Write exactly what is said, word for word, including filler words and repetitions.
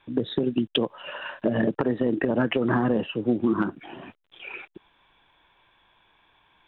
sarebbe servito eh, per esempio a ragionare su una